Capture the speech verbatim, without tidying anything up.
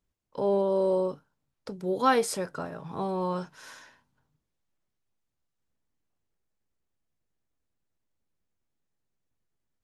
어, 또 뭐가 있을까요? 어,